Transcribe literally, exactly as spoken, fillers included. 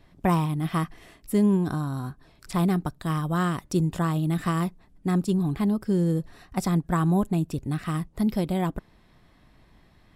แปลนะคะซึ่งใช้นามปากกาว่าจินไตรนะคะนามจริงของท่านก็คืออาจารย์ปราโมทย์ในจิตนะคะท่านเคยได้รับ